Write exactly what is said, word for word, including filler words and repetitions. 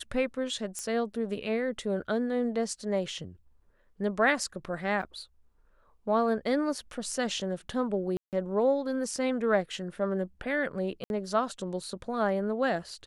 papers had sailed through the air to an unknown destination, Nebraska perhaps, while an endless procession of tumbleweed had rolled in the same direction from an apparently inexhaustible supply in the west.